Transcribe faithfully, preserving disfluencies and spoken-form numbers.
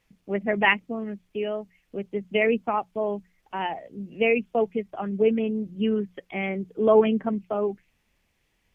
with her backbone of steel, with this very thoughtful, uh, very focused on women, youth, and low-income folks.